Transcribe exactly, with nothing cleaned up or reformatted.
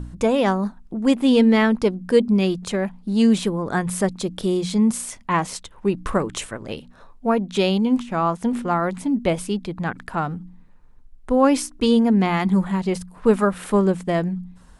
Dale, with the amount of good nature usual on such occasions, asked reproachfully why Jane and Charles and Florence and Bessie did not come. Boyce, being a man who had his quiver full of them,